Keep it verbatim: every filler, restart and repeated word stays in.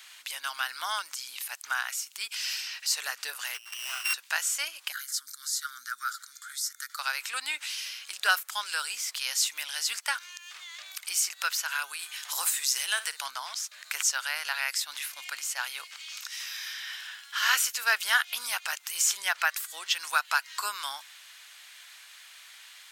Bien normalement, dit Fatma Assidi, cela devrait bien se passer, car ils sont conscients d'avoir conclu cet accord avec l'ONU. Ils doivent prendre le risque et assumer le résultat. Et si le peuple sahraoui refusait l'indépendance, quelle serait la réaction du Front Polisario ? Ah, si tout va bien, il n'y a pas de... et s'il n'y a pas de fraude, je ne vois pas comment